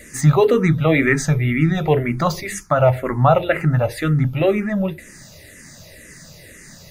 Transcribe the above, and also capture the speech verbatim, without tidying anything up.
El cigoto diploide se divide por mitosis para formar la generación diploide multicelular.